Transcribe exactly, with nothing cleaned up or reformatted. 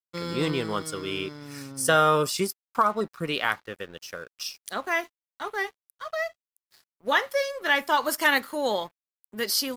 communion once a week. So she's probably pretty active in the church. Okay. Okay. Okay. One thing that I thought was kind of cool that she